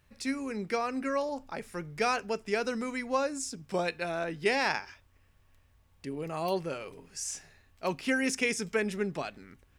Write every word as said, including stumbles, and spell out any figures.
two and Gone Girl. I forgot what the other movie was, but uh, yeah. Doing all those. Oh, Curious Case of Benjamin Button.